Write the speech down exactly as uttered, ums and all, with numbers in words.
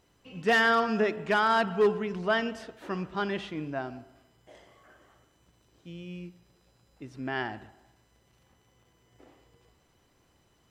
down that God will relent from punishing them, he is mad.